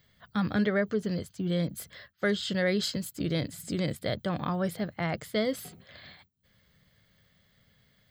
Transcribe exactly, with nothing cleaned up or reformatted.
um, underrepresented students, first-generation students, students that don't always have access.